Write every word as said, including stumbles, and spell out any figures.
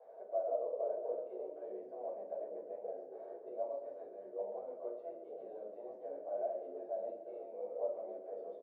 preparado para cualquier imprevisto monetario que tengas. Digamos que se te descompone el coche y que lo tienes que reparar y te sale en cuatro mil pesos.